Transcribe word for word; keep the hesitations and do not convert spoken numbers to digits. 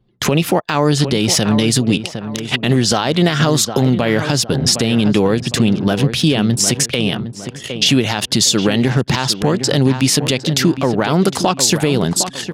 twenty-four hours a day, seven days a week, and reside in a house owned by her husband, staying indoors between eleven p m and six a m She would have to surrender her passports and would be subjected to around-the-clock surveillance